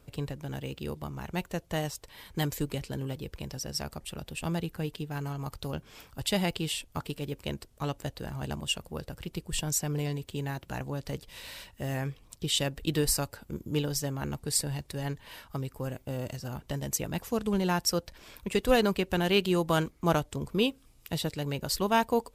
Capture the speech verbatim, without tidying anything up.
tekintetben a régióban már megtette ezt, nem függetlenül egyébként az ezzel kapcsolatos amerikai kívánalmaktól. A csehek is, akik egyébként alapvetően hajlamosak voltak kritikusan szemlélni Kínát, bár volt egy e, kisebb időszak Miloš Zemannak köszönhetően, amikor e, ez a tendencia megfordulni látszott. Úgyhogy tulajdonképpen a régióban maradtunk mi, esetleg még a szlovákok,